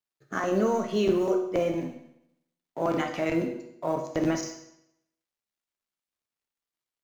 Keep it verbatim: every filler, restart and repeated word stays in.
I know he wrote them on account of the mis-